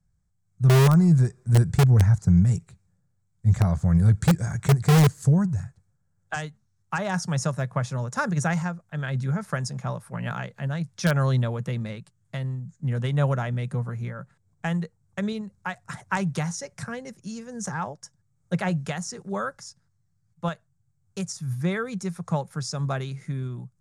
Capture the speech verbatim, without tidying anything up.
the money that, that people would have to make in California. Like, can, can they afford that? I I ask myself that question all the time because I have, I mean, I do have friends in California, I and I generally know what they make, and you know, they know what I make over here. And I mean, I I guess it kind of evens out. Like, I guess it works, but it's very difficult for somebody who